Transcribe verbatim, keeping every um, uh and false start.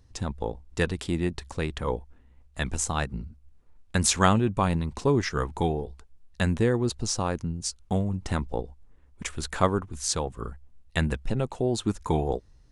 temple dedicated to Cleito and Poseidon, and surrounded by an enclosure of gold. And there was Poseidon's own temple, which was covered with silver, and the pinnacles with gold.